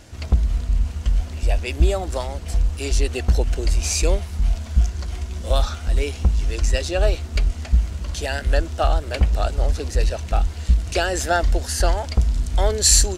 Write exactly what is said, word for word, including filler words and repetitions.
J'avais mis en vente et j'ai des propositions. Oh, allez, je vais exagérer. Même pas, même pas, non, j'exagère pas. quinze à vingt pour cent en dessous